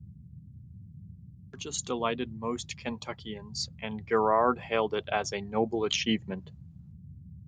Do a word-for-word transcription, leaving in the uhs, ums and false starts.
The purchase delighted most Kentuckians, and Garrard hailed it as a noble achievement.